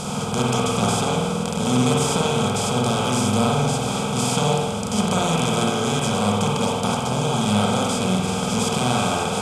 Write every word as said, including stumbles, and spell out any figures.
De toute façon, les médecins sur la résidence, ils sont hyper évalués durant tout leur parcours et il y en a, c'est jusqu'à